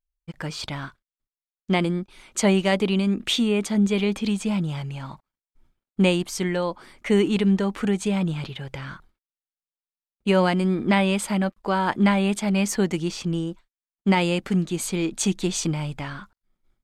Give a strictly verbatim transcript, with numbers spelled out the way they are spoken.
것이라. 나는 저희가 드리는 피의 전제를 드리지 아니하며 내 입술로 그 이름도 부르지 아니하리로다. 여호와는 나의 산업과 나의 잔의 소득이시니 나의 분깃을 지키시나이다.